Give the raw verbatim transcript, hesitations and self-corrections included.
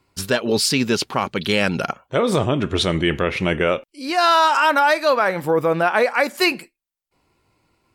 that will see this propaganda. That was one hundred percent the impression I got. Yeah, I don't know. I go back and forth on that. I, I think